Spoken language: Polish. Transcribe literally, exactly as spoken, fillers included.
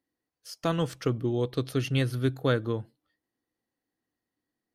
"Stanowczo było to coś niezwykłego."